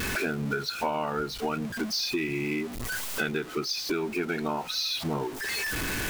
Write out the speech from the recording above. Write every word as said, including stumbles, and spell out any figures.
and as far as one could see, and it was still giving off smoke.